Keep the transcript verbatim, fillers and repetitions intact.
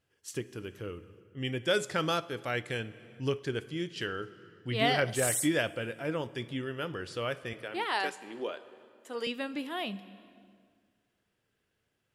stick to the code. I mean, it does come up if I can look to the future. We yes. do have Jack do that, but I don't think you remember. So I think I'm yeah. testing you what? To leave him behind.